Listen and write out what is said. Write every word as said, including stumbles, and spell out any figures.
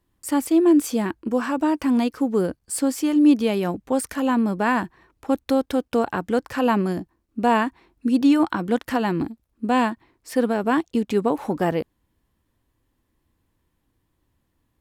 सासे मानसिया बहाबा थांनायखौबो स'सियेल मिडियायाव पस्ट खालामोबा, फट' थट' आपल'ड खालामो, बा भिडिअ' आपल'ड खालामो, बा सोरबाबा इउट्युबआव हगारो।